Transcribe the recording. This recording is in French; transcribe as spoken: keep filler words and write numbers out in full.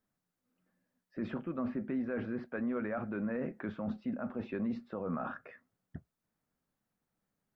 C'est surtout dans ses paysages espagnols et ardennais que son style impressionniste se remarque.